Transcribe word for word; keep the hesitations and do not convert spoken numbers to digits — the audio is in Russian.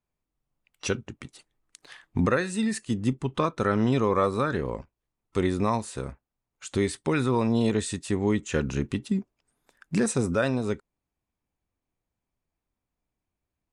чат джи пи ти. Бразильский депутат Рамиро Розарио признался, что использовал нейросетевой чат джи пи ти для создания